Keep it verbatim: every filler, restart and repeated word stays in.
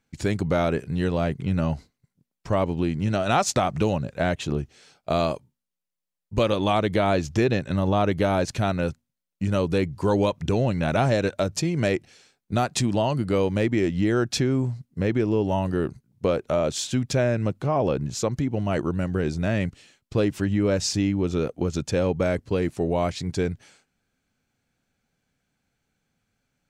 you think about it and you're like, you know, probably, you know, and I stopped doing it actually. Uh, but a lot of guys didn't. And a lot of guys kind of, you know, they grow up doing that. I had a, a teammate not too long ago, maybe a year or two, maybe a little longer, but uh, Sutan McCullough, some people might remember his name, played for U S C, was a was a tailback, played for Washington.